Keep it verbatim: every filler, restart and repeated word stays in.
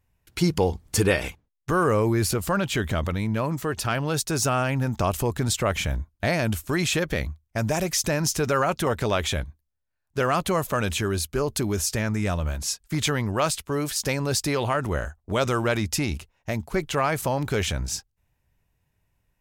People today. Burrow is a furniture company known for timeless design and thoughtful construction, and free shipping, and that extends to their outdoor collection. Their outdoor furniture is built to withstand the elements, featuring rust-proof stainless steel hardware, weather-ready teak, and quick-dry foam cushions.